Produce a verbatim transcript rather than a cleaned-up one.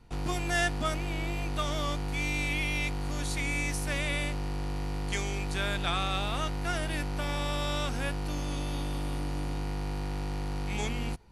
उन बंदों की खुशी से क्यों जला करता है तू।